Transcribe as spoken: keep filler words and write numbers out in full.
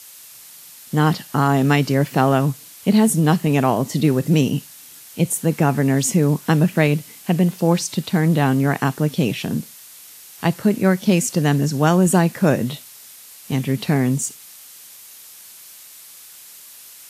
"Not I, my dear fellow. It has nothing at all to do with me. It's the governors who, I'm afraid, have been forced to turn down your application. I put your case to them as well as I could." Andrew turns.